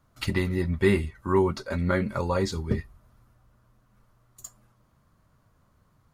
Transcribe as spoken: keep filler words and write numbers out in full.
Canadian Bay Road and Mount Eliza Way.